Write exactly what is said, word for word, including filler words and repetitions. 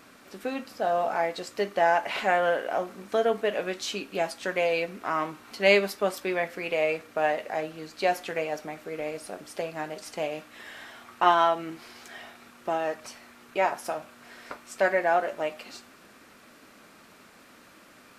the food, so I just did that. Had a, a little bit of a cheat yesterday. Um, today was supposed to be my free day, but I used yesterday as my free day, so I'm staying on it today. Um, but yeah, so started out at like